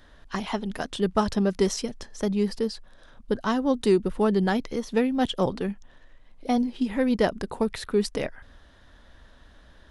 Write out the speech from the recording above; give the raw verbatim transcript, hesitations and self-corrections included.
"I haven't got to the bottom of this yet," said Eustace, "but I will do before the night is very much older." And he hurried up the corkscrew stair.